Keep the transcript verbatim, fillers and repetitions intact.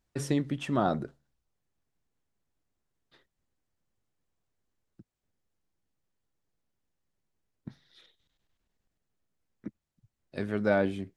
Vai ser impeachmentada. É verdade.